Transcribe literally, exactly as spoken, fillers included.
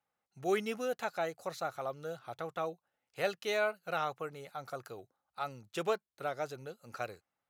बयनिबो थाखाय खर्सा खालामनो हाथावथाव हेल्थकेयार राहाफोरनि आंखालखौ आं जोबोद रागा जोंनो ओंखारो!